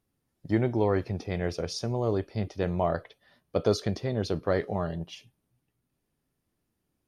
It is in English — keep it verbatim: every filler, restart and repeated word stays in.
Uniglory containers are similarly painted and marked, but those containers are bright orange.